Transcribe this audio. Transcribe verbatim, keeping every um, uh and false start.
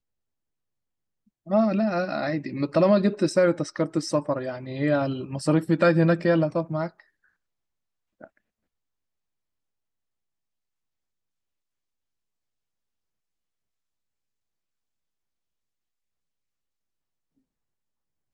اه لا عادي، طالما جبت سعر تذكرة السفر يعني، هي المصاريف بتاعتي هناك هي اللي هتقف معاك.